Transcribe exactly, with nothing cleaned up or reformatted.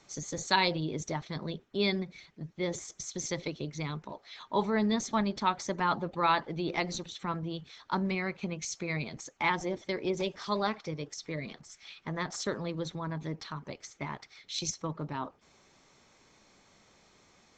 So society is definitely in this specific example. Over in this one, he talks about the broad, the excerpts from the American experience, as if there is a collective experience. And that certainly was one of the topics that she spoke about.